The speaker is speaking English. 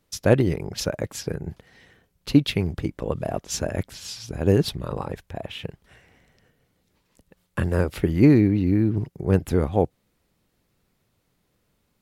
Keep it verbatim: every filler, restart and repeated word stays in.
studying sex and teaching people about sex. That is my life passion. I know for you, you went through a whole